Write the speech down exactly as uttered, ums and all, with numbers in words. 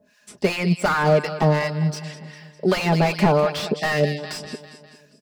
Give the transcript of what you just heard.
stay inside and lay on my couch and